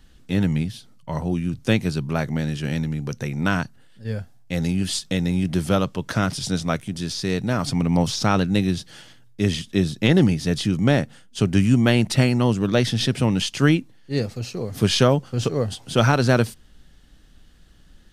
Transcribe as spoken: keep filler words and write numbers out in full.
enemies, or who you think is a black man is your enemy, but they not. Yeah. And then you and then you develop a consciousness, like you just said now. Some of the most solid niggas is is enemies that you've met. So do you maintain those relationships on the street? Yeah, for sure. For sure? For so, sure. So how does that affect